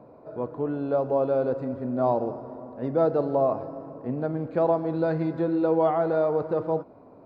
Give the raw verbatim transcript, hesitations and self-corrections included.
وكل ضلالة في النار. عباد الله، إن من كرم الله جل وعلا وتفضل